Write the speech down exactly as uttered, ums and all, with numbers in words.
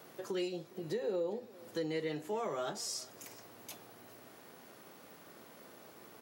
do the knitting for us.